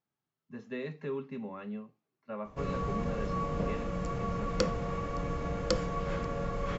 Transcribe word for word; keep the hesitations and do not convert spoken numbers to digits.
Desde este último año trabajó en la comuna de San Miguel, en Santiago.